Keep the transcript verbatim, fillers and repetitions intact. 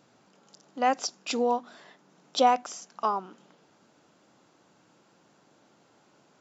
Let's draw Jack's arm.